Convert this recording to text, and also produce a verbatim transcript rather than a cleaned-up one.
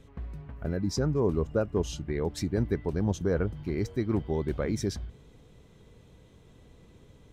Analizando los datos de Occidente podemos ver que este grupo de países